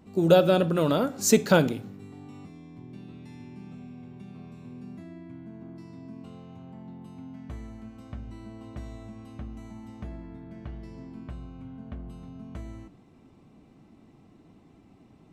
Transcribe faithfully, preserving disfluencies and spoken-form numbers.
ਕੂੜਾਦਾਨ ਬਣਾਉਣਾ ਸਿੱਖਾਂਗੇ।